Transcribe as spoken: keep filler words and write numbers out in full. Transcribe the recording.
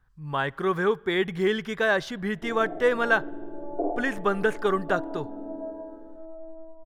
Microwave पेट घेईल की काय अशी भीती वाटतेय मला. प्लीज बंदच करून टाक तो.